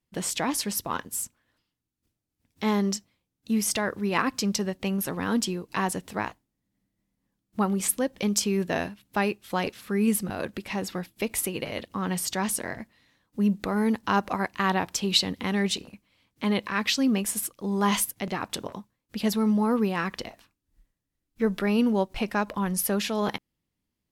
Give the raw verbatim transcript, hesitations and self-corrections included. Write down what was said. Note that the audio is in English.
the stress response. And you start reacting to the things around you as a threat. When we slip into the fight, flight, freeze mode because we're fixated on a stressor, we burn up our adaptation energy, and it actually makes us less adaptable because we're more reactive. Your brain will pick up on social